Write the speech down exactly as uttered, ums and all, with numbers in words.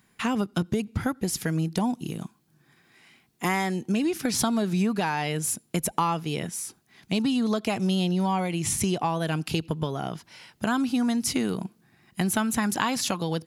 have a, a big purpose for me, don't you? And maybe for some of you guys, it's obvious. Maybe you look at me and you already see all that I'm capable of, but I'm human too. And sometimes I struggle with